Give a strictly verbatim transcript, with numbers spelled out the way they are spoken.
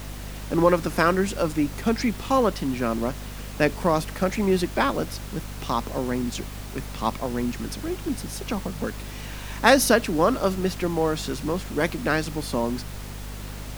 and one of the founders of the countrypolitan genre that crossed country music ballads with pop arrange with pop arrangements. Arrangements is such a hard word. As such, one of Mister Morris's most recognizable songs